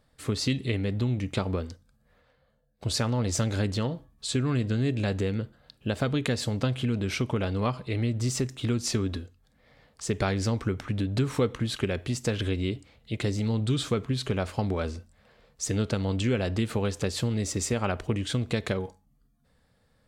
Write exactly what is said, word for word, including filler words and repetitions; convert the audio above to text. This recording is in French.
fossiles et émettent donc du carbone. Concernant les ingrédients, selon les données de l'ADEME, la fabrication d'un kilo de chocolat noir émet dix-sept kilos de C O deux. C'est par exemple plus de deux fois plus que la pistache grillée et quasiment douze fois plus que la framboise. C'est notamment dû à la déforestation nécessaire à la production de cacao.